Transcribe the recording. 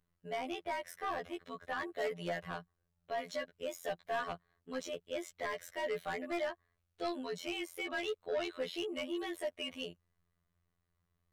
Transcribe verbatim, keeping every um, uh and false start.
मैंने टैक्स का अधिक भुगतान कर दिया था, पर जब इस सप्ताह मुझे इस टैक्स का रिफंड मिला तो मुझे इससे बड़ी कोई खुशी नहीं मिल सकती थी।